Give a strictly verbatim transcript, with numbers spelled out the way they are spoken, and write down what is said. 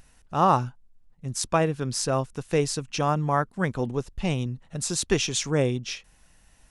Ah! In spite of himself, the face of John Mark wrinkled with pain and suspicious rage.